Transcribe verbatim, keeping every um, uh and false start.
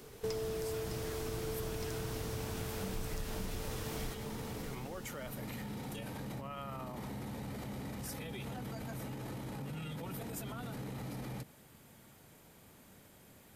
More traffic. Yeah. Wow. Es heavy. Mm, buen fin de semana.